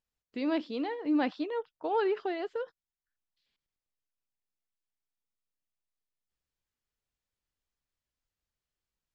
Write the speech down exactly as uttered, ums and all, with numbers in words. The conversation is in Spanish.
¿Te imaginas? ¿Imaginas cómo dijo eso?